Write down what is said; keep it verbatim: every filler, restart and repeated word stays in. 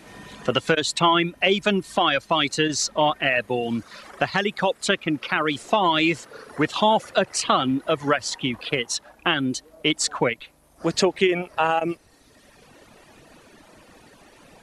For the first time, Avon firefighters are airborne. The helicopter can carry five with half a tonne of rescue kit, and it's quick. We're talking um,